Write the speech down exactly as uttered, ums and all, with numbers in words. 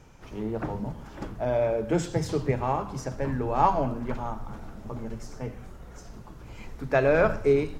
j'ai le roman, euh, de space opéra qui s'appelle Loire. On lira un premier extrait tout à l'heure, et